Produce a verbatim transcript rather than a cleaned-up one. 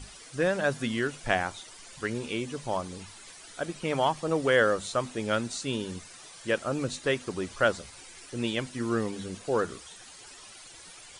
Then, as the years passed, bringing age upon me, I became often aware of something unseen, yet unmistakably present, in the empty rooms and corridors.